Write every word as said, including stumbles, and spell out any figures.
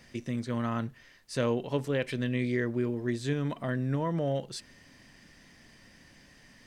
things going on. So hopefully after the new year, we will resume our normal